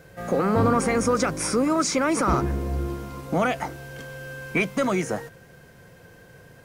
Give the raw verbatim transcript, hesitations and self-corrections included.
本物の戦争じゃ通用しないさ。俺行ってもいいぜ。